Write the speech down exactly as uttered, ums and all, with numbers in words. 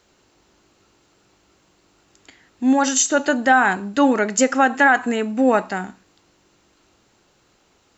может что то да дура где квадратные бота